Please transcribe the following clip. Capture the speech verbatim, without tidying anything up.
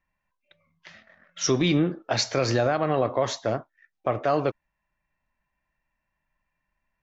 Sovint es traslladaven a la costa per tal de